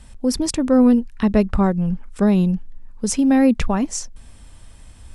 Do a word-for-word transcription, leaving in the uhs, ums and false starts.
Was Mister Berwin, I beg pardon, Vrain, was he married twice?